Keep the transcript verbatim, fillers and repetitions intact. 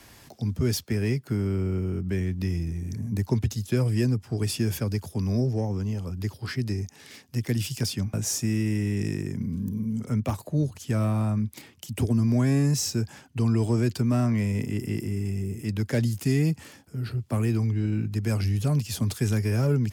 On peut espérer que ben, des, des compétiteurs viennent pour essayer de faire des chronos, voire venir décrocher des, des qualifications. C'est un parcours qui, a, qui tourne moins, dont le revêtement est, est, est, est de qualité. Je parlais donc de, des berges du Tendre qui sont très agréables, mais